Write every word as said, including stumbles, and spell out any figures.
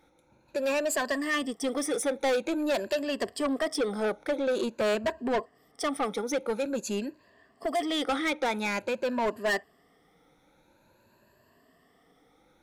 Từ ngày hai mươi sáu tháng hai, thì trường quân sự Sơn Tây tiếp nhận cách ly tập trung các trường hợp cách ly y tế bắt buộc trong phòng chống dịch Covid mười chín. Khu cách ly có hai tòa nhà T T một và